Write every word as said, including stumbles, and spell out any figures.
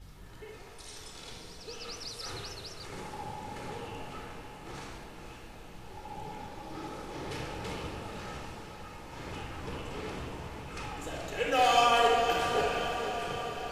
Denied!